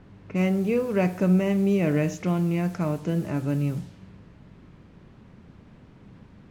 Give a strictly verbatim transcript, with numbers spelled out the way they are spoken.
Can you recommend me a restaurant near Carlton Avenue